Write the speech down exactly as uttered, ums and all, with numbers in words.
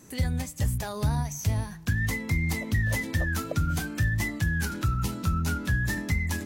Тленность осталась.